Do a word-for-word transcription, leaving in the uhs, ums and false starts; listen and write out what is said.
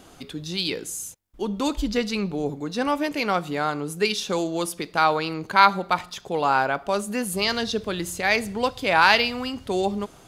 oito dias. O Duque de Edimburgo, de noventa e nove anos, deixou o hospital em um carro particular após dezenas de policiais bloquearem o entorno